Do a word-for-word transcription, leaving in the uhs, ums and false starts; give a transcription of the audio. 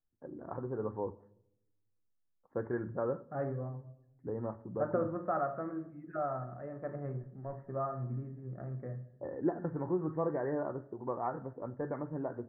احدث الاضافات. فاكر البتاع ده؟ ايوه. تلاقيه محطوط بقى فانت فيه. بتبص على الافلام الجديده، ايا كان ايه هي، مصري بقى انجليزي ايا كان. آه، لا بس ما كنتش بتفرج عليها بقى، بس ببقى عارف، بس انا متابع مثلا، لا